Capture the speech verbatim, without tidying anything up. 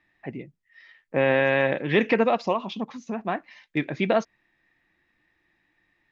عادي يعني. آه غير كده بقى بصراحه عشان اكون صريح معاك، بيبقى في بقى